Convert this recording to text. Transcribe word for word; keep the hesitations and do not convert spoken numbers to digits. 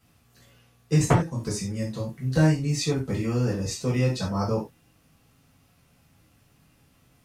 Este acontecimiento da inicio al período de la historia llamado